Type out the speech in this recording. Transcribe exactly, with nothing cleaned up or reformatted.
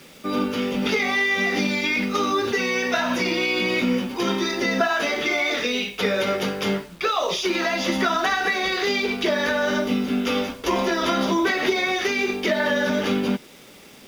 Pierrick, où t'es parti? Où tu t'es barré, Pierrick? Go! J'irai jusqu'en Amérique pour te retrouver, Pierrick.